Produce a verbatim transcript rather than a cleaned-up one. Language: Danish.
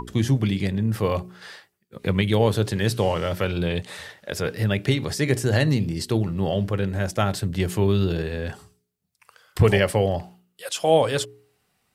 skulle i Superligaen inden for, om ikke i år, så til næste år i hvert fald. Øh, altså, Henrik P., hvor sikkert tid han egentlig i stolen nu oven på den her start, som de har fået øh, på det her forår? Jeg tror, jeg